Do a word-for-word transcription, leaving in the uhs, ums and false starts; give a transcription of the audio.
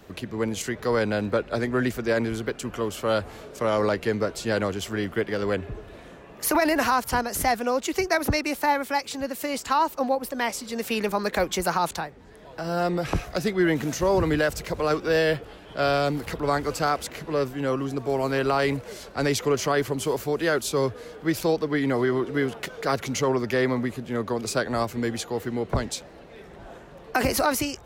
We'll keep the winning streak going, and but I think relief at the end, it was a bit too close for for our liking, but yeah, no, just really great to get the win. So when in half-time at seven all, do you think that was maybe a fair reflection of the first half, and what was the message and the feeling from the coaches at half-time? Um, I think we were in control, and we left a couple out there, um, a couple of ankle taps, a couple of, you know, losing the ball on their line, and they scored a try from sort of forty out. So we thought that we, you know, we were, we had control of the game, and we could, you know, go in the second half and maybe score a few more points. Okay, so obviously